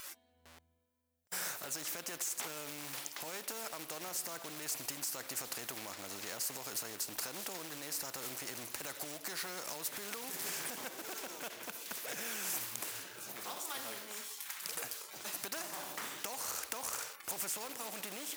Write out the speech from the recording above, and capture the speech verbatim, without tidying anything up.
Also ich werde jetzt ähm, heute am Donnerstag und nächsten Dienstag die Vertretung machen. Also die erste Woche ist er jetzt in Trento und die nächste hat er irgendwie eben pädagogische Ausbildung. Braucht man die nicht? Bitte? Doch, doch. Professoren brauchen die nicht,